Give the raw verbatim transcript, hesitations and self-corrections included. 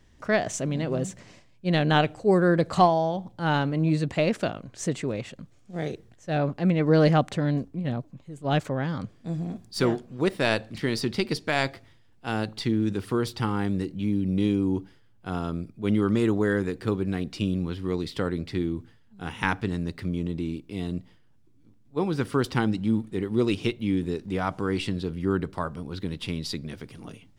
Chris. I mean, mm-hmm. it was, you know, not a quarter to call um, and use a payphone situation. Right. So, I mean, it really helped turn, you know, his life around. Mm-hmm. So yeah. with that, Trina, so take us back uh, to the first time that you knew um, when you were made aware that COVID nineteen was really starting to uh, happen in the community. And when was the first time that you that it really hit you that the operations of your department was going to change significantly?